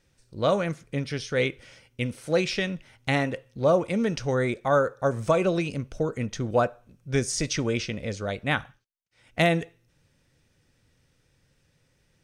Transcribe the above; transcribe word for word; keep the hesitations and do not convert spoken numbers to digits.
Low inf- interest rate, inflation, and low inventory are, are vitally important to what the situation is right now. And